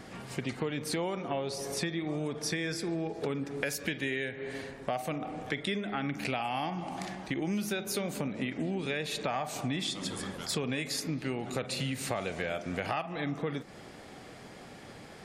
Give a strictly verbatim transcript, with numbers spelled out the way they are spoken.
für die Koalition aus C D U, C S U und S P D war von Beginn an klar, die Umsetzung von E U-Recht darf nicht zur nächsten Bürokratiefalle werden. Wir haben im Koalitions